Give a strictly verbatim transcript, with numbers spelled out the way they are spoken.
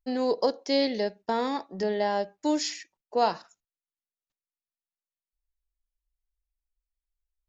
Nous ôter le pain de la bouche, quoi!